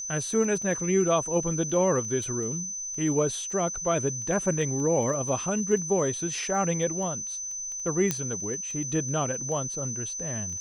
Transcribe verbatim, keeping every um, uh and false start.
As soon as Nekhludoff opened the door of this room, he was struck by the deafening roar of a hundred voices shouting at once, the reason of which he did not at once understand.